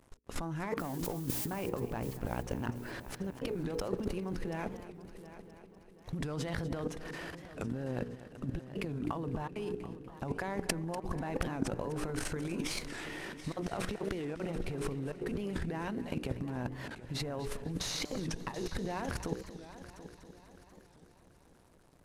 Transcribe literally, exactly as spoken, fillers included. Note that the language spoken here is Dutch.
van haar kant om mij ook bij te praten. Nou, ik heb dat ook met iemand gedaan. Ik moet wel zeggen dat we bleken allebei elkaar te mogen bijpraten over verlies. Want de afgelopen periode heb ik heel veel leuke dingen gedaan. Ik heb mezelf ontzettend uitgedaagd op